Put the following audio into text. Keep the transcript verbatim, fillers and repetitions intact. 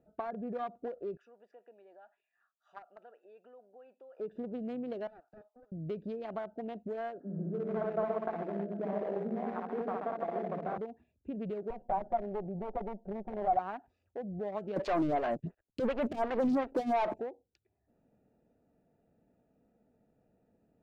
पर वीडियो आपको एक सौ रुपीज करके मिलेगा। हाँ, मतलब एक लोग को ही तो एक सौ रुपीज नहीं मिलेगा। देखिए यहाँ पर आपको मैं पूरा आपको बता दूं, फिर वीडियो को स्टार्ट करेंगे। वीडियो का जो प्रूफ होने वाला है वो बहुत ही अच्छा होने वाला है। तो देखिए पहले कंडीशन क्या है आपको